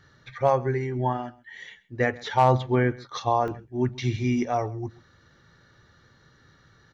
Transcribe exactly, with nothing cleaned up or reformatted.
Probably one that Charles Wilkes called Would He or Would